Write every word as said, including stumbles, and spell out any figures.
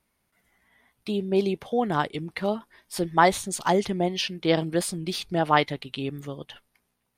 Die Melipona-Imker sind meistens alte Menschen, deren Wissen nicht mehr weitergegeben wird.